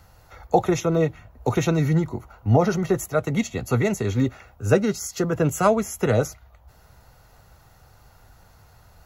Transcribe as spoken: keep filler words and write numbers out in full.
określony, określonych wyników. Możesz myśleć strategicznie. Co więcej, jeżeli zejdzie z ciebie ten cały stres,